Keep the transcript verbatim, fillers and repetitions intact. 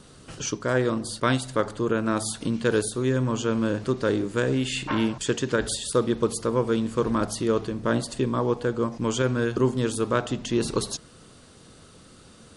Szukając państwa, które nas interesuje, możemy tutaj wejść i przeczytać sobie podstawowe informacje o tym państwie. Mało tego, możemy również zobaczyć, czy jest ostrzeżenie